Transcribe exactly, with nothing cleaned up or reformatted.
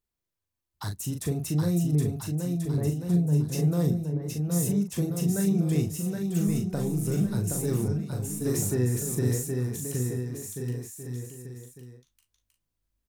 àti twenty-nine May nineteen ninety-nine sí twenty-nine May two thousand seven.